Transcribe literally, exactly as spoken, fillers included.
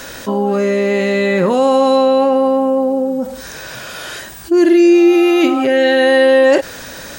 Oe, o, rie,